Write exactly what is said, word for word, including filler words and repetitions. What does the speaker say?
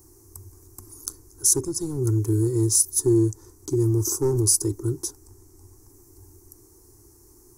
The second thing I'm going to do is to give a more formal statement.